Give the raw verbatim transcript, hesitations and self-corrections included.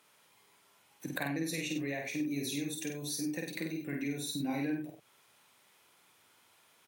The condensation reaction is used to synthetically produce nylon.